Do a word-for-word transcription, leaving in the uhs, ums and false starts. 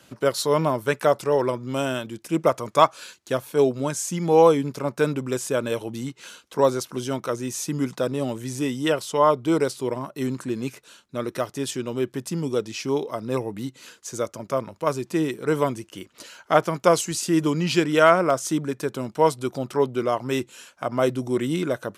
Personnes en vingt-quatre heures au lendemain du triple attentat qui a fait au moins six morts et une trentaine de blessés à Nairobi. Trois explosions quasi simultanées ont visé hier soir deux restaurants et une clinique dans le quartier surnommé Petit Mogadiscio à Nairobi. Ces attentats n'ont pas été revendiqués. Attentat suicide au Nigeria, la cible était un poste de contrôle de l'armée à Maiduguri, la capitale.